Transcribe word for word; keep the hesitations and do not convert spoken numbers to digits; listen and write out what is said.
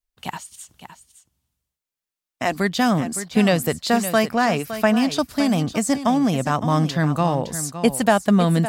Casts, casts. Edward Jones, Edward Jones, who knows that just knows like that life, just like financial life, planning financial isn't planning only isn't about long-term goals. Long-term goals. It's about the moments